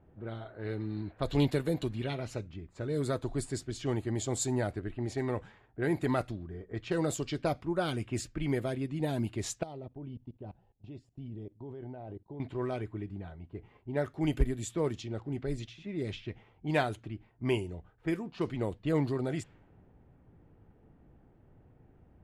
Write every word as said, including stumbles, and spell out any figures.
Ha ehm, fatto un intervento di rara saggezza. Lei ha usato queste espressioni che mi sono segnate perché mi sembrano veramente mature. E c'è una società plurale che esprime varie dinamiche, sta alla politica gestire, governare, controllare quelle dinamiche. In alcuni periodi storici, in alcuni paesi ci si riesce, in altri meno. Ferruccio Pinotti è un giornalista